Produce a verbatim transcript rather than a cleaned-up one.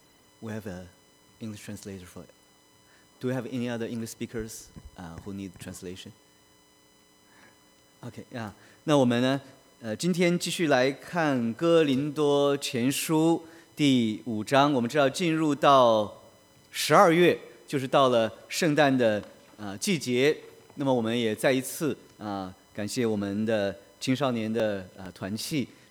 we have an English translator for it. Do we have any other English speakers uh, who need translation? OK 啊、uh, ，那我们呢？呃，今天继续来看哥林多前书第五章。我们知道进入到十二月，就是到了圣诞的呃季节。那么我们也再一次啊、呃，感谢我们的青少年的呃团契，